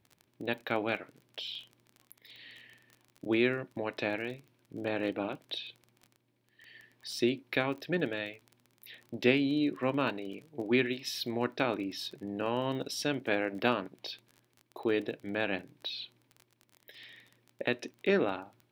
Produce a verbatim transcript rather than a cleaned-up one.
nekkawernt. Vir mortere merebat, sic aut minime, Dei Romani viris mortalis non semper dant, quid merent. Et illa